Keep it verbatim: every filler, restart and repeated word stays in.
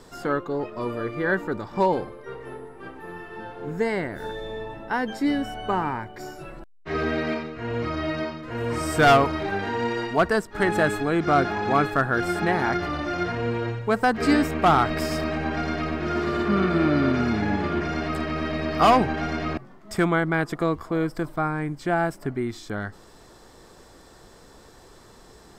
circle over here for the hole. There, a juice box. So, what does Princess Ladybug want for her snack with a juice box? Hmm. Oh! Two more magical clues to find just to be sure.